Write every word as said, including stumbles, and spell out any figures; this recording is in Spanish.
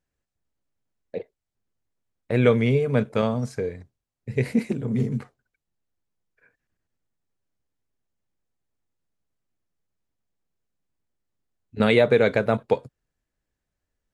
Es es lo mismo entonces. Es lo mismo. No, ya, pero acá tampoco.